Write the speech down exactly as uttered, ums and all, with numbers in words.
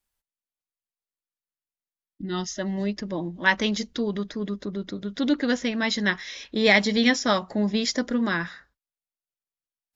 Nossa, muito bom. Lá tem de tudo, tudo, tudo, tudo, tudo que você imaginar. E adivinha só, com vista para o mar.